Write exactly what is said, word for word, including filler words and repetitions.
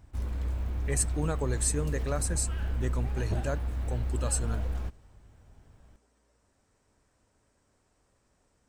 Es una colección de clases de complejidad computacional.